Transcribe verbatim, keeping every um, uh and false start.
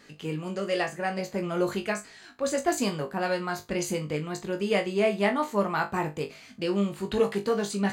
que el mundo de las grandes tecnológicas pues está siendo cada vez más presente en nuestro día a día y ya no forma parte de un futuro que todos imaginamos